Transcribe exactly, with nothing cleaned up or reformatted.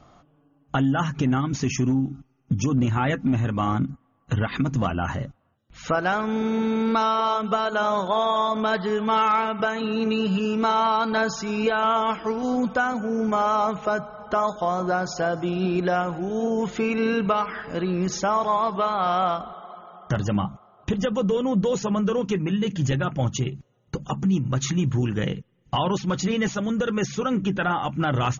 अल्लाह के नाम से शुरू जो निहायत मेहरबान रहमत वाला है। फलम्मा बलगा मजमा बैनिहिमा नसिया हुतहुमा फत्तखज़ सबीलहु फिल बहरि सरबा। तर्जमा, फिर जब वो दोनों दो समंदरों के मिलने की जगह पहुंचे तो अपनी मछली भूल गए और उस मछली ने समुद्र में सुरंग की तरह अपना रास्ता